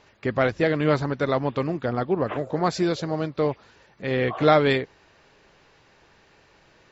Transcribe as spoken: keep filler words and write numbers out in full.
que parecía que no ibas a meter la moto nunca en la curva. ¿Cómo, cómo ha sido ese momento eh, clave?